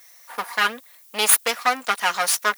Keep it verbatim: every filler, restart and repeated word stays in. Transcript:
শোষণ, নিষ্পেষণ তথা হস্তক্ষেপ